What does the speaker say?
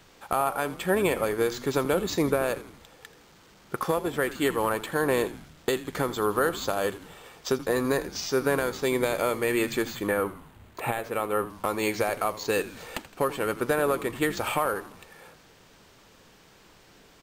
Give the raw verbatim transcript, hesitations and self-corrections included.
Uh, I'm turning it like this because I'm noticing that the club is right here, but when I turn it, it becomes a reverse side. So and th so then I was thinking that oh, maybe it's just, you know, has it on the on the exact opposite portion of it. But then I look and here's a heart.